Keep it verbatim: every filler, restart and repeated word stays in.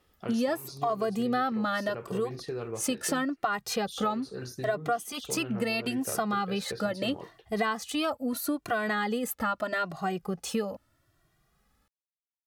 Yes अवधिमा मानक रूप, शिक्षण पाठ्यक्रम र प्रशिक्षित ग्रेडिङ समावेश गर्ने राष्ट्रिय उसु प्रणाली स्थापना भएको थियो।